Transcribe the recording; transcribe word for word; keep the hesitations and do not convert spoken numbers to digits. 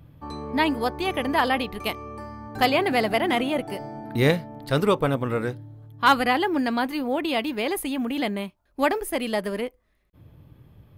நான் இங்க ஒத்தையா கிடந்து அலாடிட்டு இருக்கேன். கல்யாண வேலை வேற நிறைய இருக்கு. ஏ சந்துரு அப்பா என்ன பண்றாரு? அவரால முன்ன மாதிரி ஓடி ஆடி வேலை செய்ய முடியலன்னே. உடம்பு சரியில்லாதவரு.